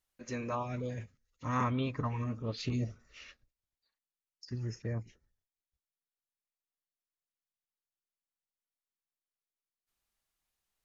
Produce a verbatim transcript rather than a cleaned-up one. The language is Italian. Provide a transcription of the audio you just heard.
aziendale. Ah, micro, macro, sì. Sì, sì, sì.